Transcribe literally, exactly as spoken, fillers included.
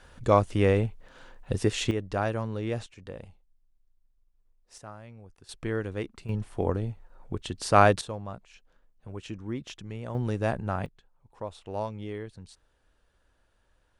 Gauthier, as if she had died only yesterday, sighing with the spirit of eighteen forty, which had sighed so much, and which had reached me only that night, across long years and